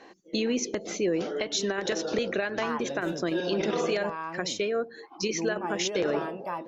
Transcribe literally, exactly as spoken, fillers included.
Iuj specioj eĉ naĝas pli grandajn distancojn inter sia kaŝejo ĝis la paŝtejoj.